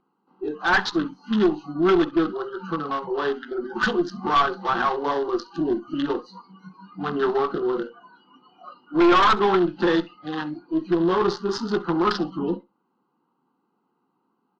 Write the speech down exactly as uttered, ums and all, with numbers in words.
it actually feels really good when you're turning on the lathe. You're going to be really surprised by how well this tool feels when you're working with it. We are going to take, and if you'll notice, this is a commercial tool.